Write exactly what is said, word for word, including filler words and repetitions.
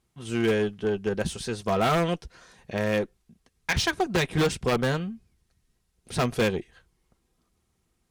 du, euh, de, de la saucisse volante. Euh, à chaque fois que Dracula se promène, ça me fait rire.